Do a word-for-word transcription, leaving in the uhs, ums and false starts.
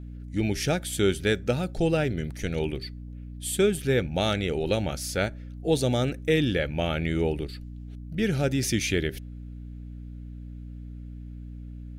Yumuşak sözle daha kolay mümkün olur. Sözle mani olamazsa, o zaman elle mani olur. Bir hadis-i şerif.